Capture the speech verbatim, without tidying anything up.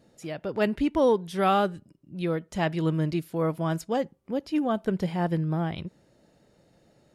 yet, but when people draw your Tabula Mundi Four of Wands, what, what do you want them to have in mind?